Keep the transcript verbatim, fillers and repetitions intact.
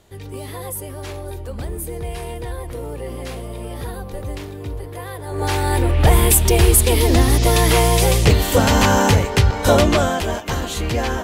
यहाँ से हो तो मंजिलें ना दूर है, यहाँ पे दिन बिताना मानो बेस्ट डेज कहलाता है। हमारा आशिया